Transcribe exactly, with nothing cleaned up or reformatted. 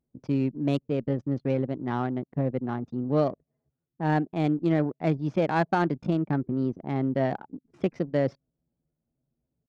to make their business relevant now in a COVID nineteen world. Um, and, you know, as you said, I founded ten companies, and uh, six of those